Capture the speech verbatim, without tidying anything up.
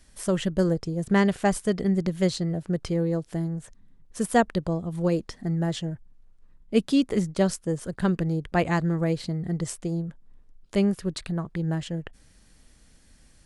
Sociability is manifested in the division of material things, susceptible of weight and measure. Equite is justice accompanied by admiration and esteem, things which cannot be measured.